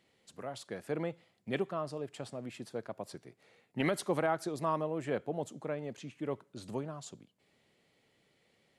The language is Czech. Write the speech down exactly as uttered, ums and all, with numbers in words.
Zbrojařské firmy nedokázaly včas navýšit své kapacity. Německo v reakci oznámilo, že pomoc Ukrajině příští rok zdvojnásobí.